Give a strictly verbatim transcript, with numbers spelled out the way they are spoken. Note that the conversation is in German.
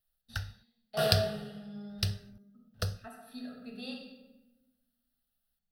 Ähm, hast viel bewegt.